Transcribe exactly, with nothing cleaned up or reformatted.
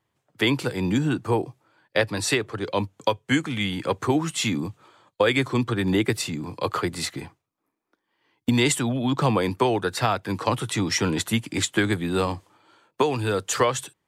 vinkler en nyhed på, at man ser på det opbyggelige og positive, og ikke kun på det negative og kritiske. I næste uge udkommer en bog, der tager den konstruktive journalistik et stykke videre. Bogen hedder Trust